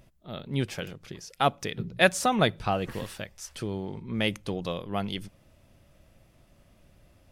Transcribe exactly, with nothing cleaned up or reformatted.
uh, new treasure, please. Update it. Add some like particle effects to make Dota run even.